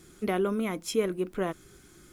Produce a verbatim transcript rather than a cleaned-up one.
ndalo mia achiel gi prariyo